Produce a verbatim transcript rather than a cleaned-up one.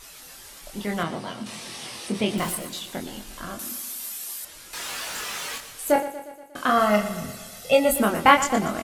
you're not alone. It's a big message for me. Um, so, um, in this moment, back to the moment.